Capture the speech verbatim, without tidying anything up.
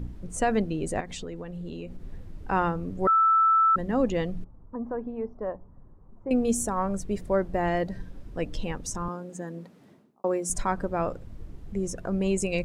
seventies actually, when he um, worked with Minogen. And so he used to sing me songs before bed, like camp songs, and always talk about these amazing